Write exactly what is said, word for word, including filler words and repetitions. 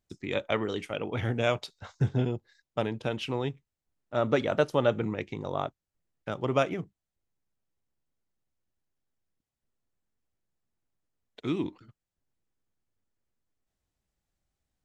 I, I really try to wear it out unintentionally. Uh, but yeah, that's one I've been making a lot. Uh, what about you? Ooh.